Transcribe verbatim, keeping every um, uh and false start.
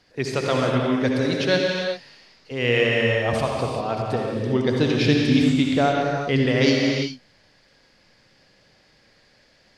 è stata una divulgatrice e ha fatto parte di divulgatrice scientifica, e lei